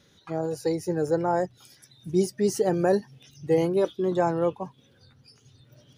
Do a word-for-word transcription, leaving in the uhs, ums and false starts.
यहाँ से सही से नज़र ना आए। बीस बीस एम एल देंगे अपने जानवरों को।